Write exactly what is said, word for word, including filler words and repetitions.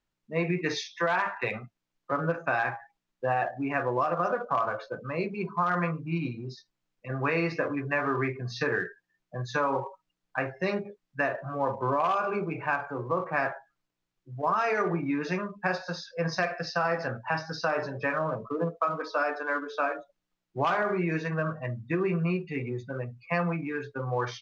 may be distracting from the fact that we have a lot of other products that may be harming bees in ways that we've never reconsidered. And so I think that more broadly, we have to look at why are we using pestic- insecticides and pesticides in general, including fungicides and herbicides? Why are we using them, and do we need to use them, and can we use them more